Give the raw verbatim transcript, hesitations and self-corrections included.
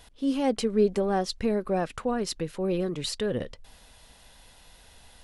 He had to read the last paragraph twice before he understood it.